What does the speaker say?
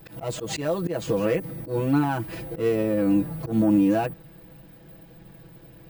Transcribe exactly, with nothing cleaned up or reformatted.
Asociados de Asorret, una eh, comunidad